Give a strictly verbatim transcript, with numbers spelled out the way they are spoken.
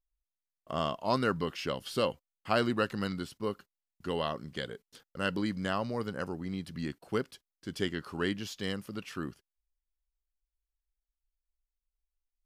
uh, on their bookshelf. So highly recommend this book. Go out and get it. And I believe now more than ever, we need to be equipped to take a courageous stand for the truth